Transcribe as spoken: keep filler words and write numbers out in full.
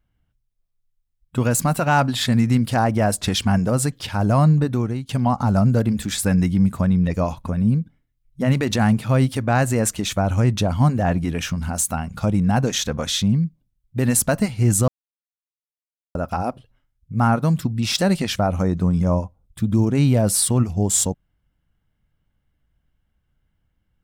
تو قسمت قبل شنیدیم که اگه از چشمانداز کلان به دوره‌ای که ما الان داریم توش زندگی می‌کنیم نگاه کنیم، یعنی به جنگ‌هایی که بعضی از کشورهای جهان درگیرشون هستن کاری نداشته باشیم، به نسبت هزار سال قبل مردم تو بیشتر کشورهای دنیا تو دوره‌ای از صلح و ثبات